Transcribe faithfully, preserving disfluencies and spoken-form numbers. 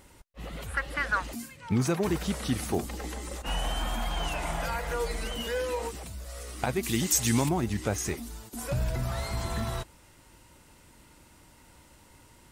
Cette saison, nous avons l'équipe qu'il faut. Avec les hits du moment et du passé.